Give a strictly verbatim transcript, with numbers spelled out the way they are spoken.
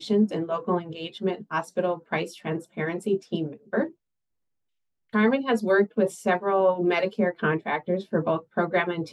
and local engagement hospital price transparency team member. Carmen has worked with several Medicare contractors for both program and